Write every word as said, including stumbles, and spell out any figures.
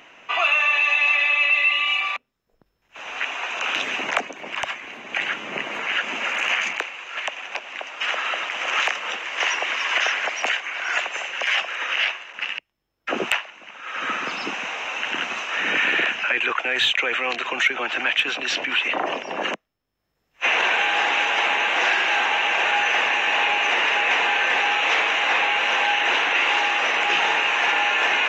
I'd look nice, drive around the country going to matches in this beauty.